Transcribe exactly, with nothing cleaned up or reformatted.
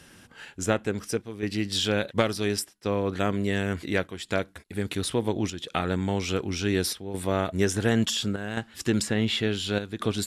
Zatem chcę powiedzieć, że bardzo jest to dla mnie jakoś tak, nie wiem jakiego słowa użyć, ale może użyję słowa niezręczne w tym sensie, że wykorzystuję